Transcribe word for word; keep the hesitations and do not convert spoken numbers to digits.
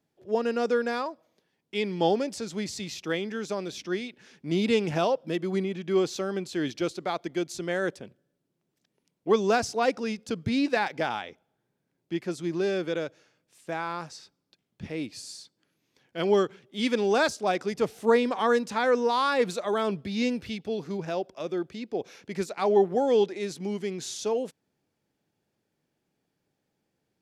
one another now. In moments as we see strangers on the street needing help, maybe we need to do a sermon series just about the Good Samaritan. We're less likely to be that guy because we live at a fast pace. And we're even less likely to frame our entire lives around being people who help other people because our world is moving so fast.